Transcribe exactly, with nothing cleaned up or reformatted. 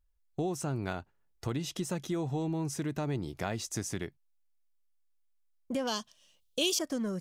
王さんが取引先を訪問するために外出する。では、A 社との打